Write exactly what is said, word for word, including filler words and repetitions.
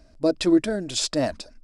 But to return to Stanton.